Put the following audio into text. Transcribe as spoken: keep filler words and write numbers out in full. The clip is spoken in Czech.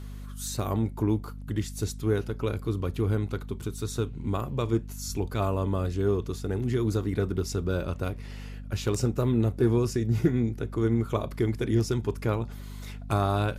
sám kluk, když cestuje takhle jako s baťohem, tak to přece se má bavit s lokálama, že jo, to se nemůže uzavírat do sebe a tak. A šel jsem tam na pivo s jedním takovým chlápkem, kterýho jsem potkal a